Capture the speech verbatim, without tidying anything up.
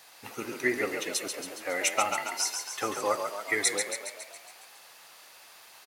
included three villages within the parish boundaries: Towthorpe, Earswick,